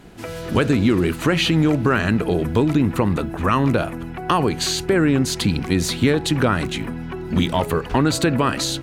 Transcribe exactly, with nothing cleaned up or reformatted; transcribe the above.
Whether you're refreshing your brand or building from the ground up, our experienced team is here to guide you. We offer honest advice,